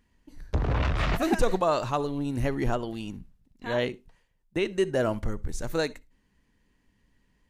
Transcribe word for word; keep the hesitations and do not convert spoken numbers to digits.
I feel like we talk about Halloween, every Halloween, huh? right? They did that on purpose. I feel like